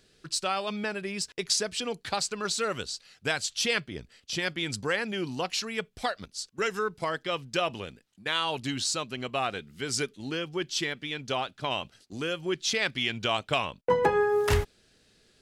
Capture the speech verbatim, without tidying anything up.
style amenities, exceptional customer service. That's Champion. Champion's brand new luxury apartments. River Park of Dublin. Now do something about it. Visit live with champion dot com. live with champion dot com.